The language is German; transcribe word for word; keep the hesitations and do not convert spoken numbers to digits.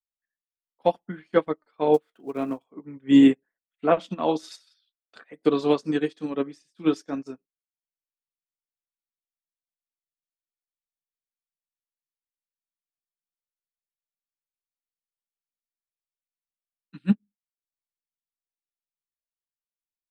Kochbücher verkauft oder noch irgendwie Flaschen austrägt oder so was in die Richtung oder wie siehst du das Ganze? Mhm.